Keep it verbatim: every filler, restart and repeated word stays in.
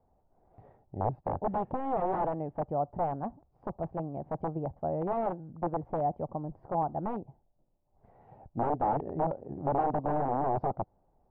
Just det. Och det kan jag göra nu för att jag har tränat så pass länge, för att jag vet vad jag gör. Det vill säga att jag kommer inte skada mig. Men där, jag vill ändå börja med en sak.